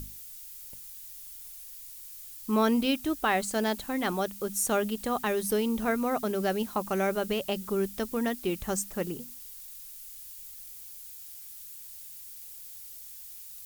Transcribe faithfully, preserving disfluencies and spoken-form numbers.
মন্দিৰটো পাৰ্শ্বনাথৰ নামত উৎসৰ্গিত আৰু জৈন ধৰ্মৰ অনুগামীসকলৰ বাবে এক গুৰুত্বপূৰ্ণ তীৰ্থস্থলী।